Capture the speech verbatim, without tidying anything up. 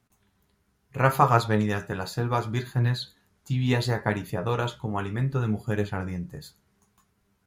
Ráfagas venidas de las selvas vírgenes, tibias y acariciadoras como alimento de mujeres ardientes.